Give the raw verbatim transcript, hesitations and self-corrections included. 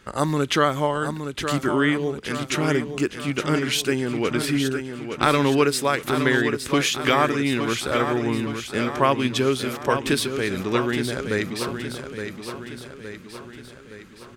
I'm going to try hard I'm gonna try to keep it real and to try to get you to understand what is here. I don't know what it's like for Mary to push God of the universe out of her womb, and probably Joseph participated in delivering that baby somehow.